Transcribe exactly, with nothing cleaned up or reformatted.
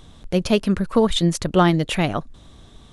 They'd taken precautions to blind the trail.